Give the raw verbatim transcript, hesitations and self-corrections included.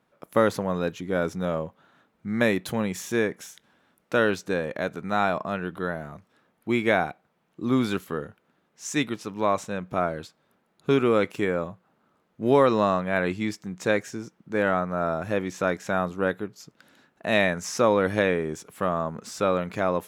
first I want to let you guys know, May twenty-sixth, Thursday at the Nile Underground, we got Lucifer, Secrets of Lost Empires, Who Do I Kill, Warlung out of Houston, Texas. They're on uh, Heavy Psych Sounds Records. And Solar Haze from Southern California.